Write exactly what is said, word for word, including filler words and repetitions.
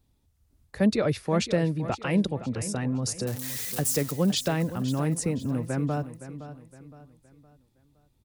Könnt ihr euch vorstellen, wie beeindruckend es sein musste, als der Grundstein am neunzehnten November